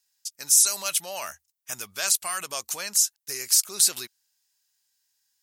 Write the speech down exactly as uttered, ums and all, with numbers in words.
and so much more. And the best part about Quince, they exclusively